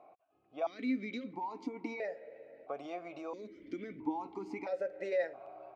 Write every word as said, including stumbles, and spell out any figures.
यार ये वीडियो बहुत छोटी है पर ये वीडियो तुम्हें बहुत कुछ सिखा सकती है।